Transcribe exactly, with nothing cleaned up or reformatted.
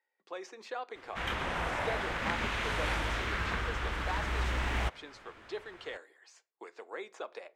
Place in shopping cart. Schedule package pickup to see the cheapest and fastest options from different carriers with rates up to